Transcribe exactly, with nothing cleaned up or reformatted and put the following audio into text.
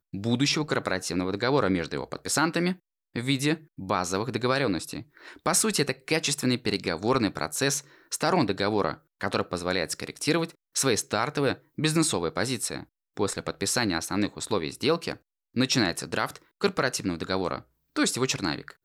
будущего корпоративного договора между его подписантами в виде базовых договоренностей. По сути, это качественный переговорный процесс сторон договора, который позволяет скорректировать свои стартовые бизнесовые позиции. После подписания основных условий сделки начинается драфт корпоративного договора, то есть его черновик.